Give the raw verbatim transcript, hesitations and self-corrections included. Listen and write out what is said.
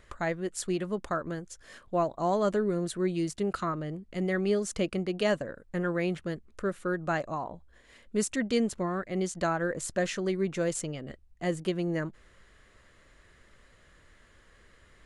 private suite of apartments, while all other rooms were used in common and their meals taken together, an arrangement preferred by all. Mister Dinsmore and his daughter especially rejoicing in it, as giving them